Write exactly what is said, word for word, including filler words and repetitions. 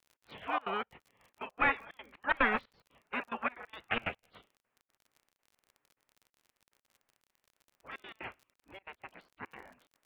food, the way we dress, and the way we act. We need to understand